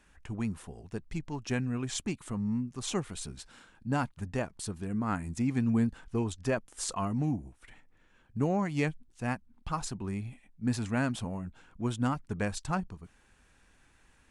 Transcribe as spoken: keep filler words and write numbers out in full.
to Wingfold that people generally speak from the surfaces, not the depths of their minds, even when those depths are moved. Nor yet that possibly Missus Ramshorn was not the best type of it.